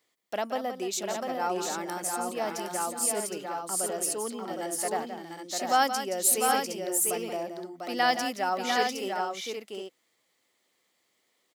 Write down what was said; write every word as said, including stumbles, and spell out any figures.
ಪ್ರಬಲ ದೇಶಭಕ್ತ ರಾವ್ ರಾಣಾ ಸೂರ್ಯಾಜಿರಾವ್ ಸುರ್ವೆ ಅವರ ಸೋಲಿನ ನಂತರ ಶಿವಾಜಿಯ ಸೇವೆಗೆ ಬಂದ ಪಿಲಾಜಿರಾವ್ ಶಿರ್ಕೆ